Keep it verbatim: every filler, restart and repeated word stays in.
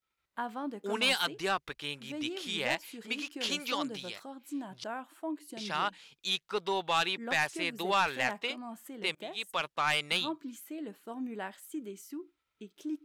उ'नें अध्यापकें गी दिक्खियै मिगी खिंझ औंदी ऐ। छा इक दो बारी पैसे दोआर लैते ते मिगी परताए नेईं।